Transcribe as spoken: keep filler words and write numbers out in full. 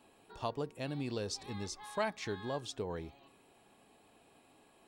public enemy list in this fractured love story.